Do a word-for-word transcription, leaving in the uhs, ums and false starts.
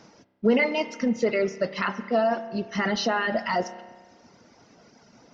Winternitz considers the Katha Upanishad as